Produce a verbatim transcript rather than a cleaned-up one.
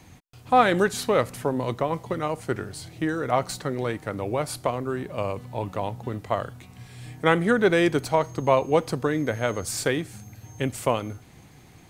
Hi, I'm Rich Swift from Algonquin Outfitters here at Oxtongue Lake on the west boundary of Algonquin Park. And I'm here today to talk about what to bring to have a safe and fun